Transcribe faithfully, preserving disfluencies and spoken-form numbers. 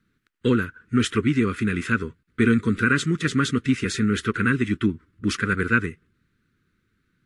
Hola, nuestro vídeo ha finalizado, pero encontrarás muchas más noticias en nuestro canal de YouTube, Buscada Verdade.